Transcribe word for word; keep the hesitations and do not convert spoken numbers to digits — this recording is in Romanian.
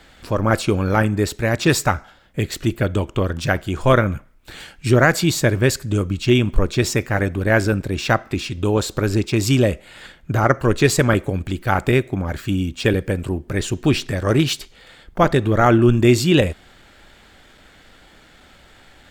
Informații online despre acesta, explică doctor Jackie Horan. Jurații servesc de obicei în procese care durează între șapte și douăsprezece zile, dar procese mai complicate, cum ar fi cele pentru presupuși teroriști, poate dura luni de zile.